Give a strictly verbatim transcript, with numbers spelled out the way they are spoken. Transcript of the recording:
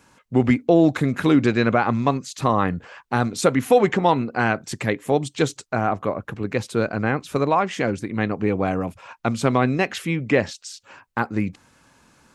will be all concluded in about a month's time. Um, so before we come on uh, to Kate Forbes, just uh, I've got a couple of guests to announce for the live shows that you may not be aware of. Um, so my next few guests at the